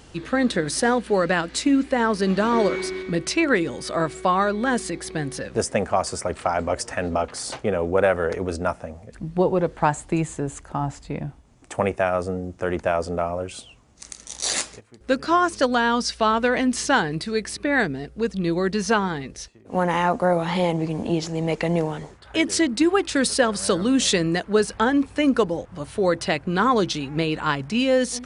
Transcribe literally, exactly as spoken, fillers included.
Printers sell for about two thousand dollars. Materials are far less expensive. This thing cost us like five bucks, ten bucks, you know, whatever. It was nothing. What would a prosthesis cost you? twenty thousand dollars, thirty thousand dollars. The cost allows father and son to experiment with newer designs. When I outgrow a hand, we can easily make a new one. It's a do-it-yourself solution that was unthinkable before technology made ideas